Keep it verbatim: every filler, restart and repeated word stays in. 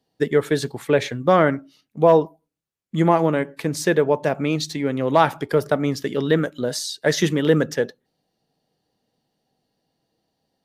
that you're physical flesh and bone, well, you might want to consider what that means to you in your life, because that means that you're limitless, excuse me, limited.